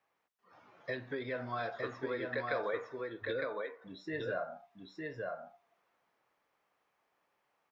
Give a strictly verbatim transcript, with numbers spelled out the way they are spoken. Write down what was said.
Elle peut également être Elle fourrée, peut également de cacahuètes, être fourrée de cacahuètes, de sésame, de sésame.